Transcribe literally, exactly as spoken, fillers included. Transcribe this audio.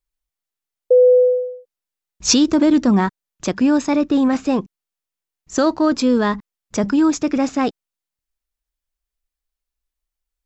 シートベルトが着用されていません。走行中は着用してください。